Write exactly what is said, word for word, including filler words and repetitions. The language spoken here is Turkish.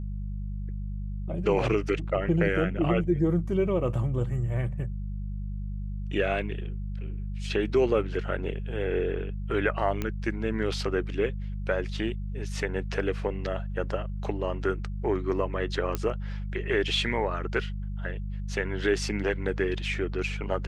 Aynen yani. Doğrudur kanka Elimizde, yani. elimizde görüntüleri var adamların yani. Yani şey de olabilir hani e, öyle anlık dinlemiyorsa da bile belki e, senin telefonuna ya da kullandığın uygulamaya cihaza bir erişimi vardır. Hani senin resimlerine de erişiyordur, şuna